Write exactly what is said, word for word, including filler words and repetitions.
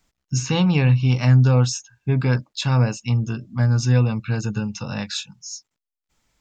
The same year he endorsed Hugo Chavez in the Venezuelan presidential elections.